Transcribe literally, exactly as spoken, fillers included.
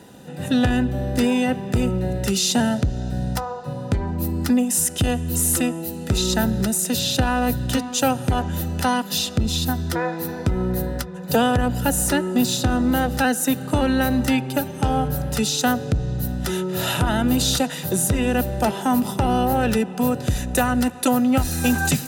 لندی بیتیشم نیست کسی پیشم، مثل شبکه چهار پخش میشم. دارم خسته میشم عوضی کلن دیگه آتیشم. همیشه زیر پاهم خالی بود، دم دنیا این